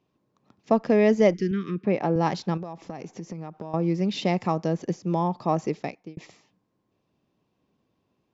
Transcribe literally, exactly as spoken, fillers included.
For carriers that do not operate a large number of flights to Singapore using share counters is more cost effective